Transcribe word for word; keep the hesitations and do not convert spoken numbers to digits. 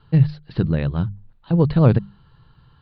"Yes," said Layla. "I will tell her that